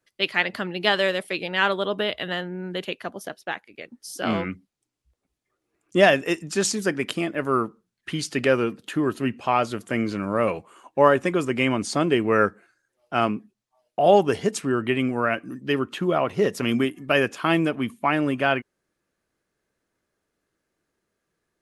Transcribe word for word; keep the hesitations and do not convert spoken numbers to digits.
they kind of come together, they're figuring out a little bit, and then they take a couple steps back again. So mm. yeah, it just seems like they can't ever piece together two or three positive things in a row. Or I think it was the game on Sunday where um, all the hits we were getting were at, they were two out hits. I mean, we, by the time that we finally got